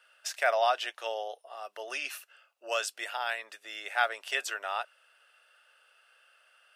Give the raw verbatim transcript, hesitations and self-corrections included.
eschatological uh, belief was behind the having kids or not.